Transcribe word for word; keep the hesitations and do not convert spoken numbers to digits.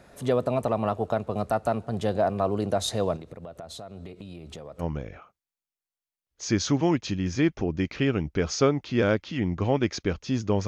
Jawa Tengah telah melakukan pengetatan penjagaan lalu lintas hewan di perbatasan D I Y Jawa Tengah. C'est souvent utilisé pour décrire une personne qui a acquis une grande expertise dans